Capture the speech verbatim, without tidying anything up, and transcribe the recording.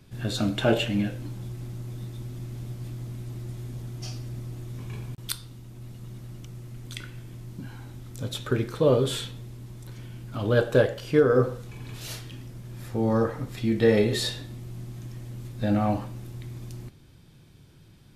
as I'm touching it. That's pretty close. I'll let that cure for a few days, then I'll